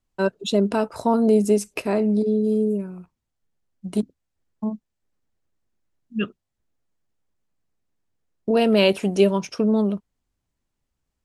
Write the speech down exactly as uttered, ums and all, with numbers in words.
Euh, j'aime pas prendre les escaliers. euh, des... Ouais, mais tu te déranges tout le monde.